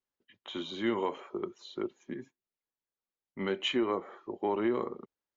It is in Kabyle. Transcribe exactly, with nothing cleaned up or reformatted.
Yettezzi ɣef tsertit, mačči ɣef tɣuri.